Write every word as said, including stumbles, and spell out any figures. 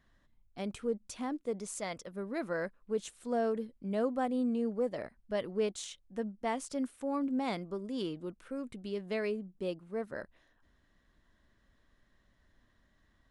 and to attempt the descent of a river which flowed nobody knew whither, but which the best informed men believed would prove to be a very big river.